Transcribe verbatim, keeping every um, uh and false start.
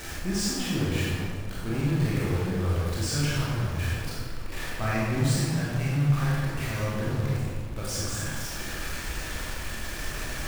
In this situation, we need to take a look at motive to such combinations by inducing an impracticality of success.